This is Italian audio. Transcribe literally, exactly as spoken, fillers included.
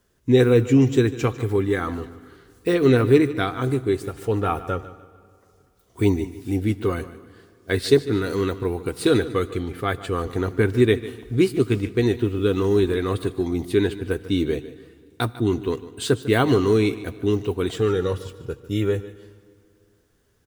nel raggiungere ciò che vogliamo. È una verità anche questa fondata. Quindi l'invito è, è sempre una, una provocazione poi che mi faccio anche, no? Per dire, visto che dipende tutto da noi, dalle nostre convinzioni e aspettative, appunto, sappiamo noi appunto quali sono le nostre aspettative?